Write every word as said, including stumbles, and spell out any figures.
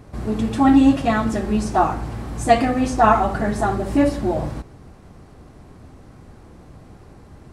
We do twenty-eight counts and restart. Second restart occurs on the fifth wall.